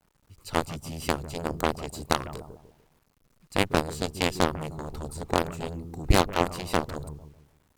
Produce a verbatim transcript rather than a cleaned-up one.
超级绩效金融大家知道的。在本世介绍美国投资冠军股票高绩效投